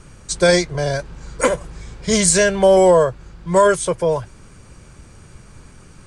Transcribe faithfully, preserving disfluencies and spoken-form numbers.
statement. He's in more merciful